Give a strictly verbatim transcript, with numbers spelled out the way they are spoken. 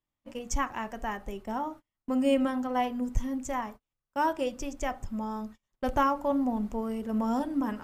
cái chạc à cái ta tây có một người mang cái lại nụ than chạy có cái chi chập thầm mong là tao con mồn bồi là mớn màn